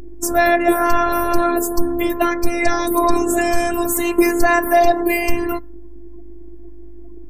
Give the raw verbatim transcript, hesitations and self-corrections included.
férias, e daqui a alguns anos, se quiser ter filho,